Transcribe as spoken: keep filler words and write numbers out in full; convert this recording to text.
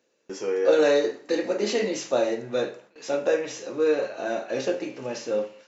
So, yeah. Or like teleportation is fine, but sometimes apa uh, I also think to myself,